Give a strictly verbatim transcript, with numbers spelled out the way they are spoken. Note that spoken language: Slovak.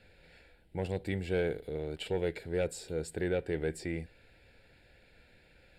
Možno tým, že človek viac strieda tie veci,